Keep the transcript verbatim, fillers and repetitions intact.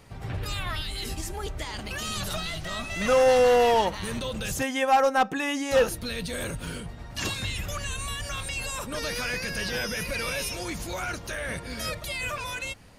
Es muy tarde, querido amigo. ¡No! ¿En dónde? ¡Se llevaron a Player! Player! ¡Dame una mano, amigo! No dejaré que te lleve, pero es muy fuerte. ¡No quiero morir!